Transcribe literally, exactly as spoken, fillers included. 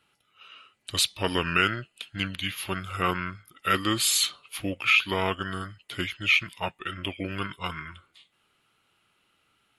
Das Parlament nimmt die von Herrn Elles vorgeschlagenen technischen Abänderungen an.